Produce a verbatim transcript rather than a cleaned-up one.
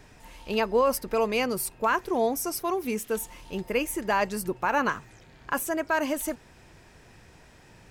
Em agosto, pelo menos quatro onças foram vistas em três cidades do Paraná. A Sanepar recebeu